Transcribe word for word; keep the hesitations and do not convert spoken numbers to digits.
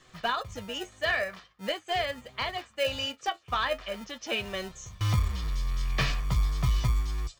About to be served. This is N X Daily Top five Entertainment.